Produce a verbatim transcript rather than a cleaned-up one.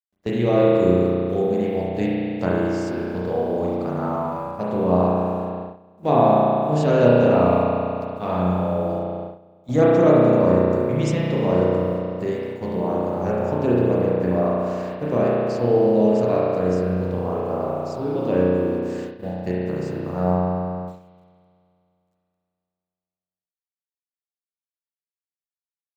手際よく多めに持っていったりすることが多いかな。あとは、まあ、もしあれだったら、あの、イヤープラグとかはよく、耳栓とかはよく持っていくことはあるかな。やっぱホテルとかによっては、やっぱり騒音がうるさかったりすることもあるから、そういうことはよく持っていったりするかな。